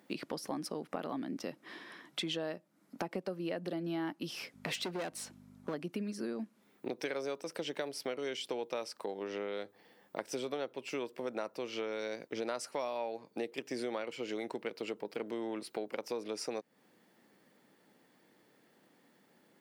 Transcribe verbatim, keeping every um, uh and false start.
ich poslancov v parlamente. Čiže takéto vyjadrenia ich ešte viac legitimizujú? No teraz je otázka, že kam smeruješ tou otázkou, že ak chceš odo mňa počuť odpoveď na to, že, že naschvál nekritizujú Maroša Žilinku, pretože potrebujú spolupracovať s es en es.